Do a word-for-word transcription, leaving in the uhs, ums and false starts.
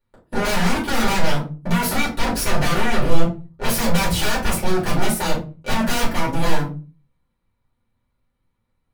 لاہور کے علاوہ دوسرے ترک سرداروں نے بھی اسے بادشاہ تسلیم کرنے سے انکار کر دیا۔